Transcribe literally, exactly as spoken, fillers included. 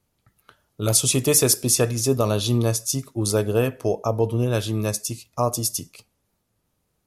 La société s'est spécialisée dans la gymnastique au Zagreb pour abandonner la gymnastique artistique.